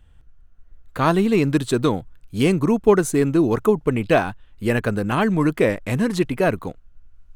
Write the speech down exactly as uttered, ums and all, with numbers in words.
காலையில எந்திரிச்சதும் என் குரூப்போட சேர்ந்து வொர்க் அவுட் பண்ணிட்டா எனக்கு அந்த நாள் முழுக்க எனர்ஜெட்டிக்கா இருக்கும்.